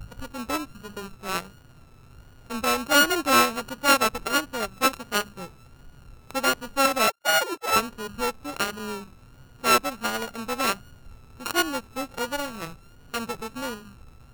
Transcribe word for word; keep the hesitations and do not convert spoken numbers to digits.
taking advantage of these players, and then John and Dana had to play that at Antwerp face-to-face, so that before they went to Portsmouth Avenue, Sergeant Harlot and the rest, the sun was just over their heads, and it was noon.